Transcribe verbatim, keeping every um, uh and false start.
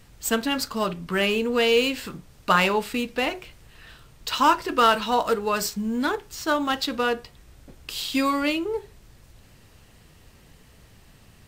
sometimes called brainwave biofeedback, talked about how it was not so much about curing